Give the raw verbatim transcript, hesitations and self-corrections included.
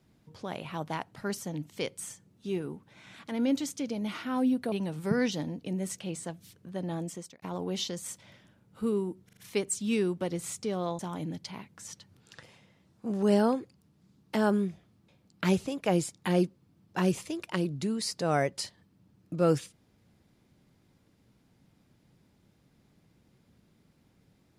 play, how that person fits you. And I'm interested in how you go a version, in this case of the nun, Sister Aloysius, who fits you but is still in the text. Well, um, I think I, I, I think I do start both